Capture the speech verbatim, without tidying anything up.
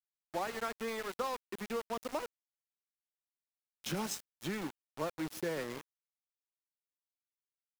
why you're not getting any results if you do it once a month. Just do what we say